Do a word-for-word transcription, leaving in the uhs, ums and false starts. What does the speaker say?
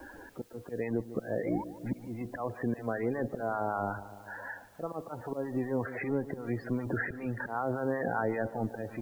Eu tô querendo é, visitar o cinema ali, né, pra, pra matar a saudade de ver um filme. Eu tenho visto muito filme em casa, né, aí acontece